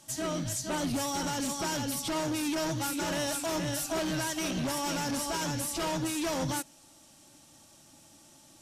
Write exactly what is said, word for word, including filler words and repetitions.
یا اول فل چاوی یا قمر ام الونی یا اول فل چاوی یا قمر